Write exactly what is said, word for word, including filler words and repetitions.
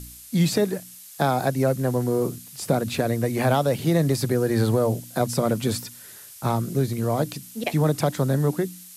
You said uh, at the opener when we started chatting that you had other hidden disabilities as well outside of just um, losing your eye. Do yeah. you want to touch on them real quick?